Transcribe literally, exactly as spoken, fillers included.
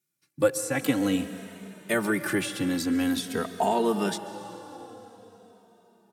But secondly, every Christian is a minister. All of us